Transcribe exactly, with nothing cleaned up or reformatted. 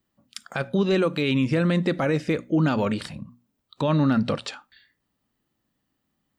acude lo que inicialmente parece un aborigen, con una antorcha.